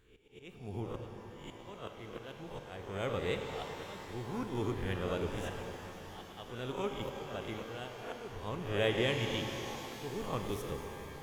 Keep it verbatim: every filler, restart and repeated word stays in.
এই মুহূৰ্তত এইখন আত্মীয়তাত মোক সহায় কৰাৰ বাবে বহুত বহুত ধন্যবাদ অফিচাৰ। আপোনালোকৰ টিকট বাতিল কৰা ধন ঘূৰাই দিয়াৰ নীতি বহুত সন্তুষ্ট।